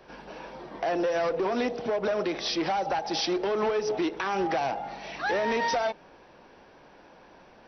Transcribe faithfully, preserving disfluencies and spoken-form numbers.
And uh, the only problem that she has that she always be anger anytime.